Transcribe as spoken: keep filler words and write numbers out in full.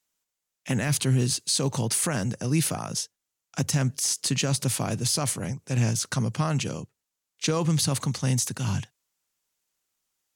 and after his so-called friend Eliphaz attempts to justify the suffering that has come upon Job, Job himself complains to God.